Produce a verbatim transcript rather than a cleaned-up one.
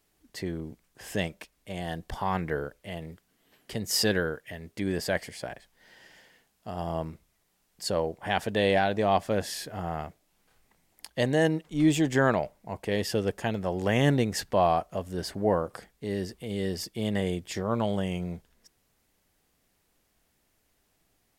to think and ponder and consider and do this exercise. Um, so half a day out of the office, uh, and then use your journal. Okay. So the kind of the landing spot of this work is, is in a journaling